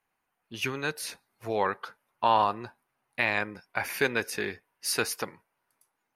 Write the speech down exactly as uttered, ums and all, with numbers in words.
Units work on an affinity system.